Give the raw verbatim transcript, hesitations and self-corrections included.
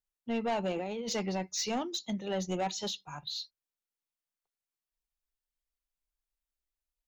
No hi va haver gaires exaccions entre les diverses parts.